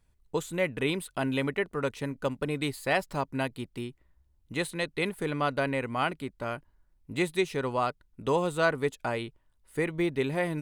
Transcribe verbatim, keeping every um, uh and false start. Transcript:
ਉਸ ਨੇ dreams unlimited production company ਦੀ ਸਹਿ ਸਥਾਪਨਾ ਕੀਤੀ, ਜਿਸ ਨੇ ਤਿੰਨ ਫਿਲਮਾਂ ਦਾ ਨਿਰਮਾਣ ਕੀਤਾ, ਜਿਸ ਦੀ ਸ਼ੁਰੂਆਤ ਦੋ ਹਜ਼ਾਰ ਵਿੱਚ ਆਈ ਫਿਰ ਭੀ ਦਿਲ ਹੈ ਹਿੰਦੁਸਤਾਨੀ?